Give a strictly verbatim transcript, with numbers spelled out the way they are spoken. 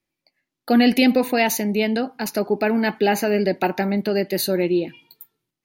Con el tiempo fue ascendiendo hasta ocupar una plaza del departamento de tesorería.